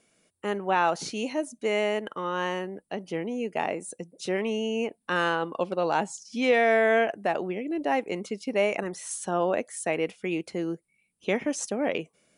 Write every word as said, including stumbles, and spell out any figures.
And wow, she has been on a journey, you guys, a journey um, over the last year that we're going to dive into today. And I'm so excited for you to hear her story.